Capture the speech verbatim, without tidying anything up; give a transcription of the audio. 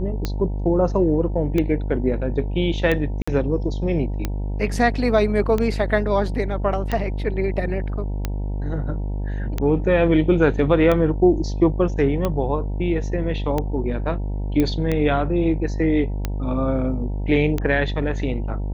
ने इसको थोड़ा सा ओवर कॉम्प्लिकेट कर दिया था, जबकि शायद इतनी जरूरत उसमें नहीं थी। एग्जैक्टली exactly, भाई मेरे को भी सेकंड वॉच देना पड़ा था एक्चुअली टेनेट को। वो तो यार बिल्कुल सच है, पर यार मेरे को उसके ऊपर सही में बहुत ही ऐसे मैं शॉक हो गया था कि उसमें याद है एक ऐसे प्लेन क्रैश वाला सीन था